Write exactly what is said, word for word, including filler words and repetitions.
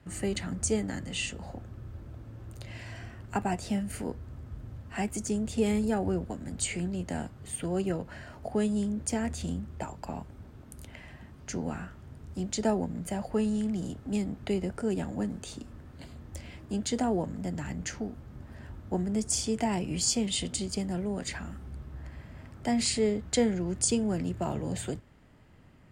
非常艰难的时候。阿爸天父，孩子今天要为我们群里的所有婚姻家庭祷告。主啊，您知道我们在婚姻里面对的各样问题，您知道我们的难处，我们的期待与现实之间的落差。但是正如经文里保罗所